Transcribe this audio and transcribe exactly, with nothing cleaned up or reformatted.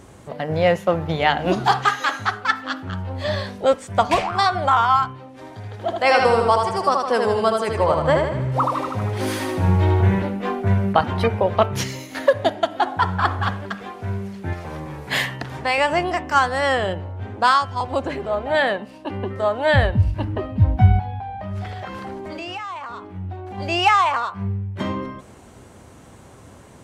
많이 해서 미안. 너 진짜 혼난다. 내가 너 맞힐 것 같아? 못 맞힐 것 같아? 맞출 것 같아. 내가 생각하는 나 바보들 너는 너는 리아야. 리아야.